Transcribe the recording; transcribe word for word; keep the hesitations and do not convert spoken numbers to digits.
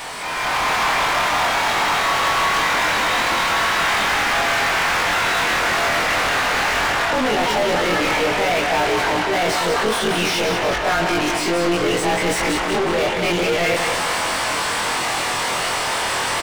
Come la storia della biblioteca e il complesso custodisce importanti edizioni delle Sacre Scritture nelle